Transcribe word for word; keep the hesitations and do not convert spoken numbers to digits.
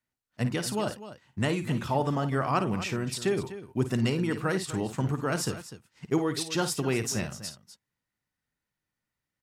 And guess what? Now you can call them on your auto insurance too, with the Name Your Price tool from Progressive. It works just the way it sounds.